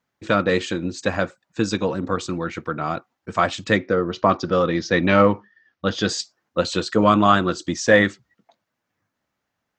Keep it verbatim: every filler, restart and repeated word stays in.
foundations to have physical in-person worship or not. If I should take the responsibility and say, no, let's just, let's just go online. Let's be safe.